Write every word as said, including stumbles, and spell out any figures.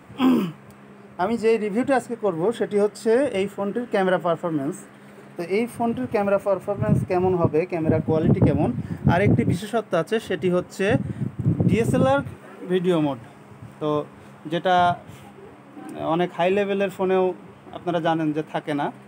আমি যে রিভিউটা আজকে করব সেটি হচ্ছে এই ফোনটির ক্যামেরা পারফরমেন্স। তো এই ফোনটির ক্যামেরা পারফরমেন্স কেমন হবে, ক্যামেরা কোয়ালিটি কেমন, আর একটি বিশেষত্ব আছে সেটি হচ্ছে ডিএসএলআর ভিডিও মোড। তো যেটা অনেক হাই লেভেলের ফোনেও আপনারা জানেন যে থাকে না।